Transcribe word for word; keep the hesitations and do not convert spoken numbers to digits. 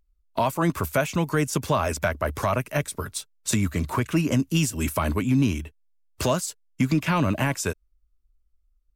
Offering professional-grade supplies backed by product experts so you can quickly and easily find what you need. Plus, you can count on access.